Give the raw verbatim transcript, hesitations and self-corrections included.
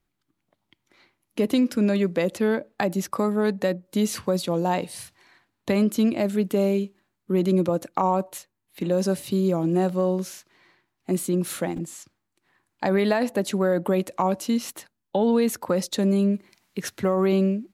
Getting to know you better, I discovered that this was your life. Painting every day, reading about art, philosophy or novels, and seeing friends. I realized that you were a great artist, always questioning, exploring,